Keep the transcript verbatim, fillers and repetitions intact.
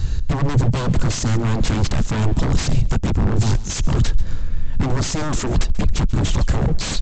It would never be because Sandline changed our foreign policy that people will visit the spot, and we'll send from it picture postal cards.